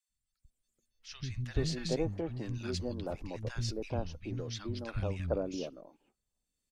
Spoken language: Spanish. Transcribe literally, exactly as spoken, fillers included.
Sus intereses incluyen las motocicletas y los vinos australianos.